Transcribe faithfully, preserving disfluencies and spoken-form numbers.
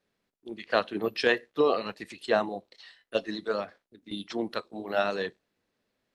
indicato in oggetto. Ratifichiamo la delibera di giunta comunale